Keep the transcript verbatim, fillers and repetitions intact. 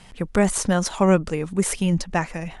Your breath smells horribly of whiskey and tobacco.